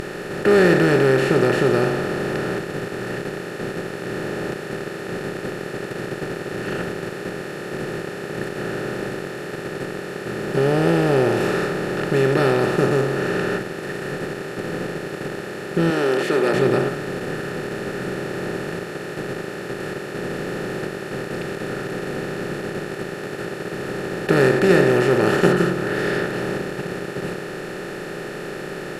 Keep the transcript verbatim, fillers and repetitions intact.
对对对，是的，是的。哦，明白了。呵呵。嗯，是的，是的。对，别扭是吧？